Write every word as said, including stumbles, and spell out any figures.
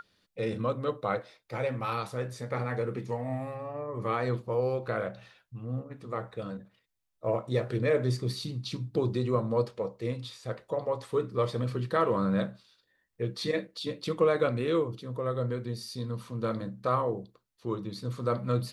É irmão do meu pai. Cara, é massa. Aí sentava na garupa e vão, vai, eu vou, cara. Muito bacana. Ó, e a primeira vez que eu senti o poder de uma moto potente, sabe qual moto foi? Lógico, também foi de carona, né? Eu tinha, tinha, tinha um colega meu, tinha um colega meu do ensino fundamental, foi do ensino fundamental,